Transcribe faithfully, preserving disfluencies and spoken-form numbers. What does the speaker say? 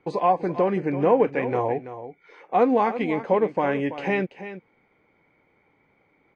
often don't even know what they know. Unlocking and codifying it can